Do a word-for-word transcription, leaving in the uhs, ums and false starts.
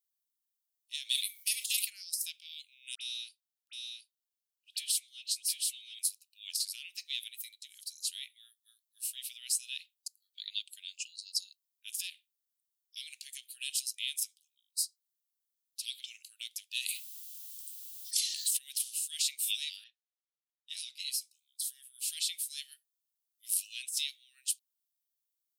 Yeah, maybe, maybe Jake and I will step out and, uh, uh, we'll do some lunch and do some moments with the boys, because I don't think we have anything to do after this, right? We're, we're, we're free for the rest of the day. We're picking up credentials, that's it. That's it. I'm gonna pick up credentials and some blue moons. Talk about a productive day. From its refreshing flavor. Yeah, I'll get you some blue moons. From a refreshing flavor with Valencia orange.